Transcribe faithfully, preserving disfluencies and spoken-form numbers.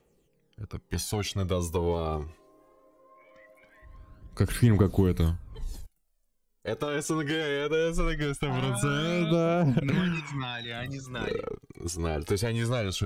Это песочный даст два. Как фильм какой-то. Это СНГ, это СНГ сто процентов. Ну, они знали, они знали. Знали, то есть они знали, что